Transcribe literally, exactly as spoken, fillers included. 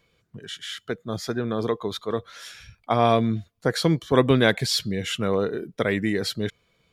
ježiš, pätnásť sedemnásť rokov skoro. A tak som robil nejaké smiešné trady a smiešné